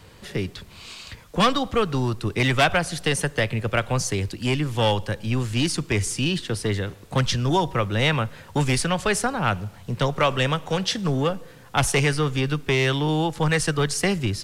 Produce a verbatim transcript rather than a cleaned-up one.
Perfeito. Quando o produto ele vai para assistência técnica para conserto e ele volta e o vício persiste, ou seja, continua o problema, o vício não foi sanado. Então o problema continua a ser resolvido pelo fornecedor de serviço.